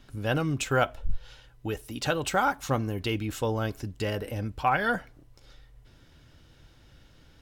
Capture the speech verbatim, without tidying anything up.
Venom Trip with the title track from their debut full-length Dead Empire.